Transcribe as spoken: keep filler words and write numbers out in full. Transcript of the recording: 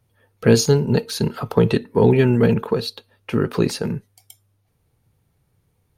President Nixon appointed William Rehnquist to replace him.